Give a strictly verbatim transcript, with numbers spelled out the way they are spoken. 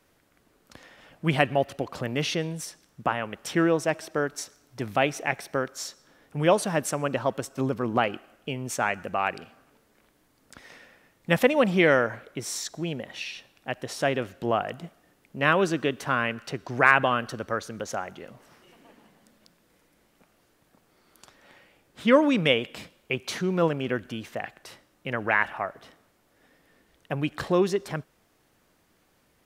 We had multiple clinicians, biomaterials experts, device experts, and we also had someone to help us deliver light inside the body. Now, if anyone here is squeamish at the sight of blood, now is a good time to grab onto the person beside you. Here we make a two millimeter defect in a rat heart, and we close it temporarily.